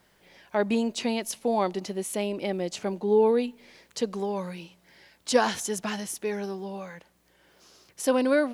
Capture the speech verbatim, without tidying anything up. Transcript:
are being transformed into the same image from glory to glory, just as by the Spirit of the Lord. So when we're